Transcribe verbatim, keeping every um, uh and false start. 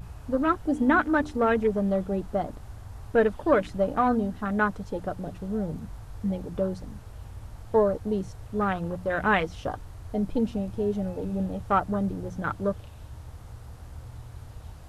The rock was not much larger than their great bed, but of course they all knew how not to take up much room, and they were dozing, or at least lying with their eyes shut, and pinching occasionally when they thought Wendy was not looking.